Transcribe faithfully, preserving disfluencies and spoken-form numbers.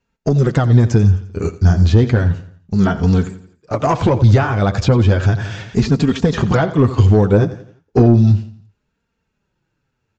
onder de kabinetten, uh, nou zeker onder, nou, onder de, de afgelopen jaren, laat ik het zo zeggen, is het natuurlijk steeds gebruikelijker geworden om